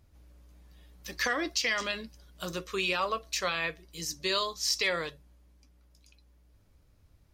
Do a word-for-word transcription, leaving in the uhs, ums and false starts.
The current chairman of the Puyallup tribe is Bill Sterud.